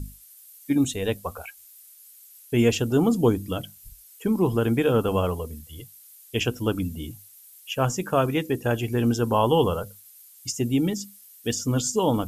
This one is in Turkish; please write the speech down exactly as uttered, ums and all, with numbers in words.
gülümseyerek bakar. Ve yaşadığımız boyutlar, tüm ruhların bir arada var olabildiği, yaşatılabildiği, şahsi kabiliyet ve tercihlerimize bağlı olarak istediğimiz ve sınırsız olana